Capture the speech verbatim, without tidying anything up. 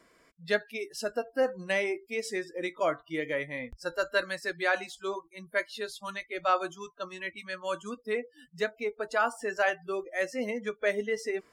जबकि सतहत्तर नए केसेस रिकॉर्ड किए गए हैं। सतहत्तर में से बयालीस लोग इन्फेक्शियस होने के बावजूद कम्युनिटी में मौजूद थे, जबकि पचास से ज्यादा लोग ऐसे हैं जो पहले से